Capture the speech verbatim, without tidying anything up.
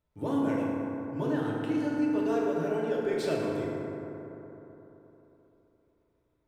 વાહ મેડમ, મને આટલી જલ્દી પગાર વધારાની અપેક્ષા નહોતી.